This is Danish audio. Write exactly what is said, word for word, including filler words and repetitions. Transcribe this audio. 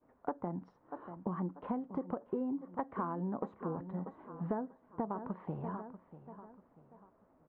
og dans, og han kaldte på en af karlene og spurgte, hvad der var på færde.